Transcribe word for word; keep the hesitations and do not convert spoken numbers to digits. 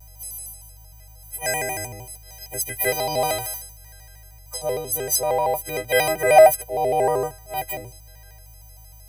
And it's because I want to close this off, do a downdraft, or I can